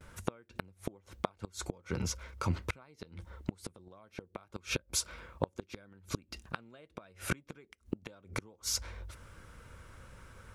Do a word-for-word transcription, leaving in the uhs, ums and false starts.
third and fourth Battle Squadrons, comprising most of the larger battleships of the German fleet, and led by Friedrich der Grosse.